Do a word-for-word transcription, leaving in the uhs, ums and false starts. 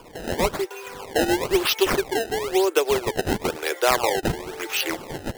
Он увидел, что супруга его довольно опытная дама, очень любившая